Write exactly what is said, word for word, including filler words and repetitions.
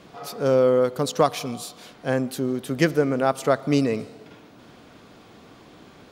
uh, constructions and to, to give them an abstract meaning.